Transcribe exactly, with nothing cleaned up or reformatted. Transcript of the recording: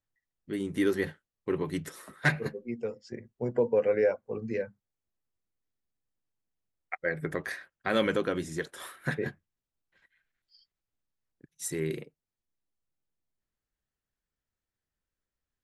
veintidós, mira, por poquito. Por poquito, sí. Muy poco en realidad, por un día. A ver, te toca. Ah, no, me toca a mí, sí, cierto. Sí. Dice,